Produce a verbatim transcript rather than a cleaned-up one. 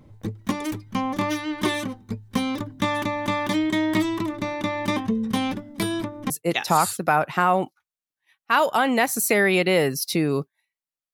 It yes. talks about how how unnecessary it is to